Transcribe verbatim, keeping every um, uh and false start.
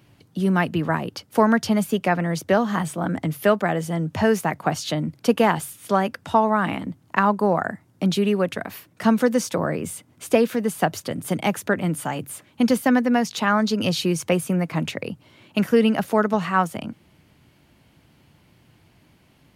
You might be right. Former Tennessee Governors Bill Haslam and Phil Bredesen posed that question to guests like Paul Ryan, Al Gore, and Judy Woodruff. Come for the stories, stay for the substance and expert insights into some of the most challenging issues facing the country, including affordable housing,